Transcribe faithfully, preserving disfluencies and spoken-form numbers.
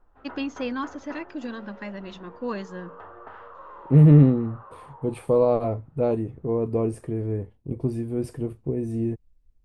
E pensei, nossa, será que o Jonathan faz a mesma coisa? Hum, vou te falar, Dari, eu adoro escrever. Inclusive, eu escrevo poesia.